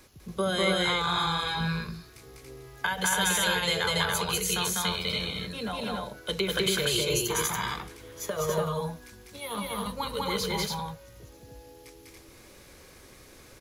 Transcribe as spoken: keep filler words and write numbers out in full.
but um, I decided that I want to get something, you know, a different shade this time. So, so yeah, I went with this one.